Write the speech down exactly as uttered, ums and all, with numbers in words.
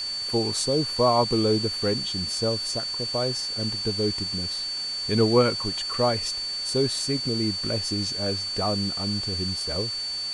fall so far below the French in self-sacrifice and devotedness, in a work which Christ so signally blesses as done unto himself?